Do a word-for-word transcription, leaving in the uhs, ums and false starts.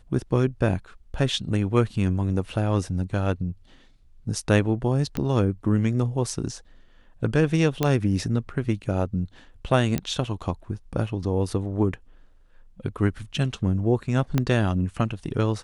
with bowed back, patiently working among the flowers in the garden. The stable boys below grooming the horses. A bevy of ladies in the privy garden playing at shuttlecock with battledores of wood. A group of gentlemen walking up and down in front of the Earl's